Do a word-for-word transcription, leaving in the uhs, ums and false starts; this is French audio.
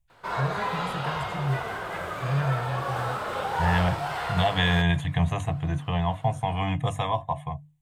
Et ouais. Non, mais les trucs comme ça, ça peut détruire une enfance, on veut même pas savoir parfois.